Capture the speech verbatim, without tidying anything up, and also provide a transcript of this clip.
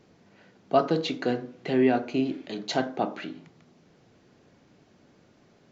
Butter Chicken Teriyaki and Chaat Papri